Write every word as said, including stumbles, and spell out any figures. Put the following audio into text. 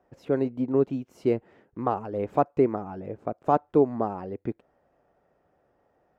di notizie male, fatte male, fa- fatto male.